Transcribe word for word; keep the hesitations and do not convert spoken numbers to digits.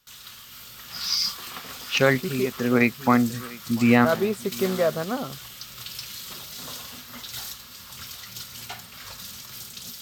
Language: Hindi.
चल ठीक है, तेरे को एक पॉइंट दिया। अभी सिक्किम गया था ना।